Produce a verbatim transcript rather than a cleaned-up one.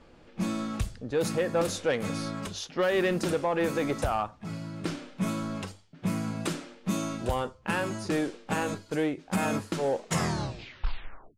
Just hit those strings straight into the body of the guitar. One and two and three and four.